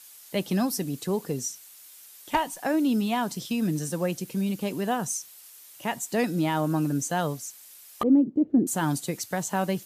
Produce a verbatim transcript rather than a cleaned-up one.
They can also be talkers. Cats only meow to humans as a way to communicate with us. Cats don't meow among themselves. They make different sounds to express how they